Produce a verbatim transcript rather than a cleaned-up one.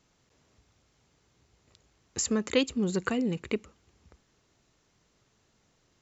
смотреть музыкальный клип